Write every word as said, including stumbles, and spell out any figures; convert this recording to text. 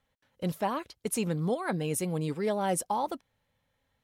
In fact, it's even more amazing when you realize all the